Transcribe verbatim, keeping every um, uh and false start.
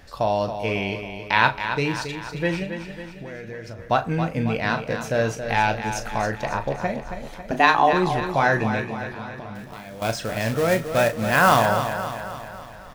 called a app-based provision, where there's a button in the app that says add this card to Apple Pay, but that always required an app on iOS or Android, but now